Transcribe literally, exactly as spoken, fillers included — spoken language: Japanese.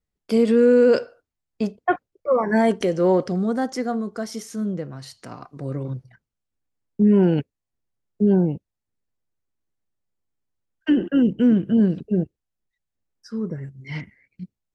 てる。行ったことはないけど、友達が昔住んでました、ボローニャ。うん、うん。うんうんうんうんうん。そうだよね。